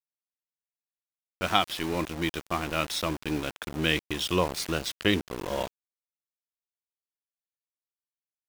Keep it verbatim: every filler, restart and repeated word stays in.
Perhaps he wanted me to find out something that could make his loss less painful, or